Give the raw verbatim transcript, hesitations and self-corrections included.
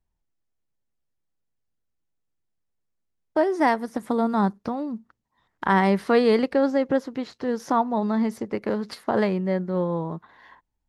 Pois é, você falou no atum. Aí foi ele que eu usei para substituir o salmão na receita que eu te falei, né? Do